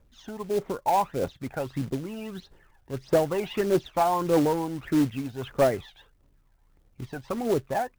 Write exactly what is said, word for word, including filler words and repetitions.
suitable for office because he believes that salvation is found alone through Jesus Christ. He said, someone with that